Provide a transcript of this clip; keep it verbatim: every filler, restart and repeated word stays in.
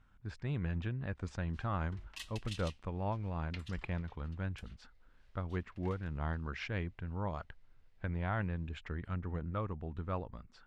The steam engine, at the same time, opened up the long line of mechanical inventions, by which wood and iron were shaped and wrought, and the iron industry underwent notable developments.